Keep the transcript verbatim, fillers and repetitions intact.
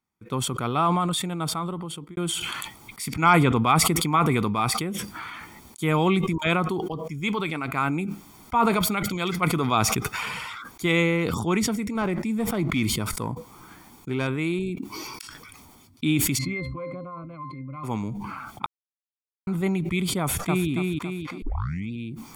τόσο καλά. Ο Μάνος είναι ένας άνθρωπος ο οποίος ξυπνάει για τον μπάσκετ, κοιμάται για τον μπάσκετ και όλη τη μέρα του, οτιδήποτε και να κάνει, πάντα κάπου στην άκρη του μυαλού του υπάρχει το μπάσκετ. Και χωρίς αυτή την αρετή δεν θα υπήρχε αυτό. Δηλαδή, οι θυσίες που έκανα, ναι, οκ, okay, μπράβο μου. Αν δεν υπήρχε αυτή, αυτή, αυτή